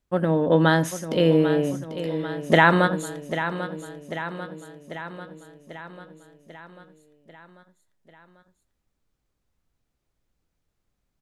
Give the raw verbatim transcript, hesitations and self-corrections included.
o no, o más eh, dramas, dramas, dramas, dramas, dramas, dramas, dramas, dramas.